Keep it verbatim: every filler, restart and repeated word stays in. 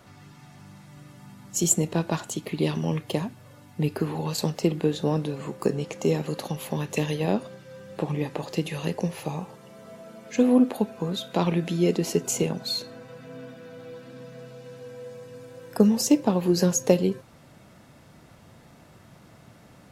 Si ce n'est pas particulièrement le cas, mais que vous ressentez le besoin de vous connecter à votre enfant intérieur pour lui apporter du réconfort, je vous le propose par le biais de cette séance. Commencez par vous installer